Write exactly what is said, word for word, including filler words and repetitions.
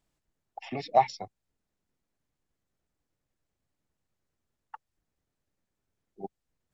فلوس احسن.